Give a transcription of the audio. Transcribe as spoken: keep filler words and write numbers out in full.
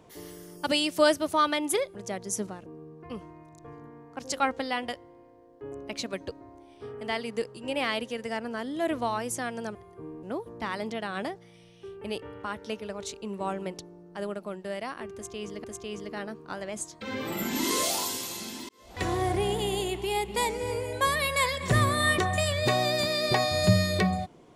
അപ്പോൾ ഈ first പെർഫോമൻസിൽ judges പറഞ്ഞു കുറച്ച് കുഴപ്പമില്ലാണ്ട് രക്ഷപ്പെട്ടു. എന്തായാലും ഇത് ഇങ്ങനെ ആയിരിക്കരുത്, കാരണം നല്ലൊരു വോയിസ് ആണ്, നമ്മൾ ടാലൻറ്റഡ് ആണ്. ഇനി പാട്ടിലേക്കുള്ള കുറച്ച് ഇൻവോൾവ്മെൻറ്റ് അതുകൂടെ കൊണ്ടുവരാം. അടുത്ത സ്റ്റേജിൽ അടുത്ത സ്റ്റേജിൽ കാണാം. All the best.